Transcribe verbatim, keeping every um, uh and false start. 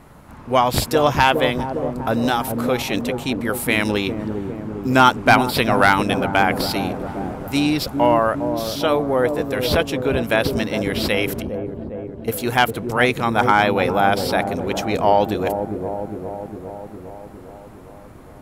while still having enough cushion to keep your family not bouncing around in the back seat. These are so worth it. They're such a good investment in your safety. If you have to brake on the highway last second, which we all do, if